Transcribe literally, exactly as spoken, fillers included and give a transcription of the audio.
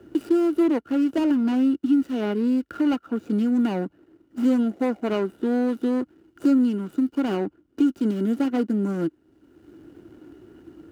एसे जर'खायै जालांनाय हिंसायारि खोला खावसेनि उनाव जों हर हराव ज' ज' जोंनि नसुंफोराव डिउटि नेनो जागायदोंमोन।